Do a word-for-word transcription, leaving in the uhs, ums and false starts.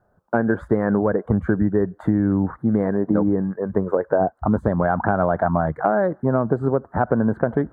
understand what it contributed to humanity nope. and, and things like that. I'm the same way. I'm kind of like, I'm like, all right, you know, this is what happened in this country.